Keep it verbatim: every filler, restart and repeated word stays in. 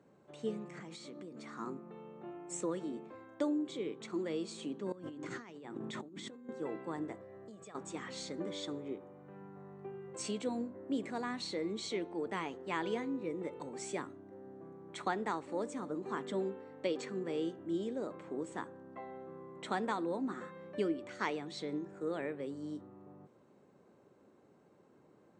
天开始变长，所以冬至成为许多与太阳重生有关的异教假神的生日。其中密特拉神是古代雅利安人的偶像，传到佛教文化中被称为弥勒菩萨，传到罗马又与太阳神合而为一。